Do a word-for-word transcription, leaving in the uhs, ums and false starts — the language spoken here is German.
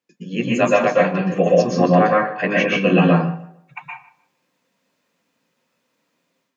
jeden Samstag nach dem Wort zum Sonntag eine Stunde lang.